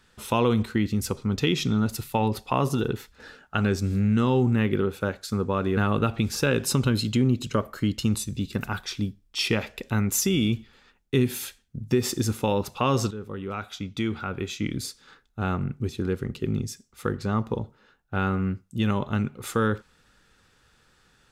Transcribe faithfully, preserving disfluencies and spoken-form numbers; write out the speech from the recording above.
following creatine supplementation, and it's a false positive and has no negative effects on the body. Now, that being said, sometimes you do need to drop creatine so that you can actually check and see if this is a false positive or you actually do have issues um, with your liver and kidneys, for example. Um, you know, and for